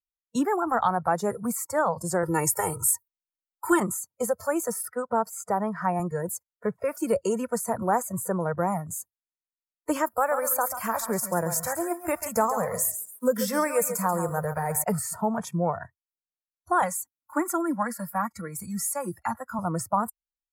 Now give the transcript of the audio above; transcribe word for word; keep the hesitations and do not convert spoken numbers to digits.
Even when we're on a budget, we still deserve nice things. Quince is a place to scoop up stunning high-end goods for fifty to eighty percent less than similar brands. They have buttery soft cashmere sweaters starting at fifty dollars, luxurious Italian leather bags, and so much more. Plus, Quince only works with factories that use safe, ethical, and responsible.